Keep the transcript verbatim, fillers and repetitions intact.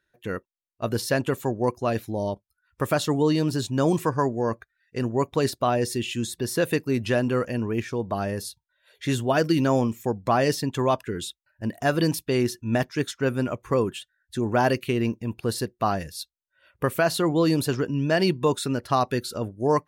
of the Center for Work-Life Law. Professor Williams is known for her work in workplace bias issues, specifically gender and racial bias. She's widely known for Bias Interrupters, an evidence-based, metrics-driven approach to eradicating implicit bias. Professor Williams has written many books on the topics of work,